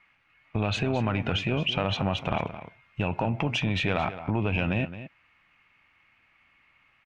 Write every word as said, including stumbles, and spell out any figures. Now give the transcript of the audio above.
La seua meritació serà semestral i el còmput s'iniciarà l'u de gener